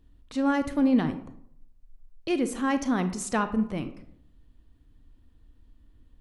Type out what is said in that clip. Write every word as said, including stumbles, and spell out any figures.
July twenty-ninth. It is high time to stop and think.